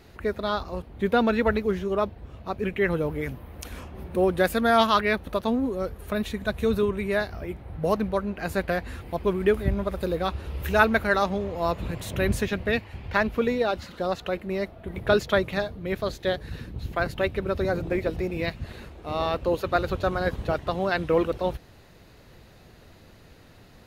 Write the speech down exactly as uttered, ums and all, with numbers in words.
कितना जितना मर्जी पढ़ने की कोशिश करो आप आप इरिटेट हो जाओगे। तो जैसे मैं आगे बताता हूँ फ्रेंच सीखना क्यों ज़रूरी है, एक बहुत इंपॉर्टेंट एसेट है, आपको वीडियो के एंड में पता चलेगा। फिलहाल मैं खड़ा हूँ ट्रेन स्टेशन पे। थैंकफुली आज ज़्यादा स्ट्राइक नहीं है क्योंकि कल स्ट्राइक है, मई फर्स्ट है। स्ट्राइक के बिना तो यहाँ ज़िंदगी चलती नहीं है। आ, तो उससे पहले सोचा मैंने जाता हूँ एनरोल करता हूँ।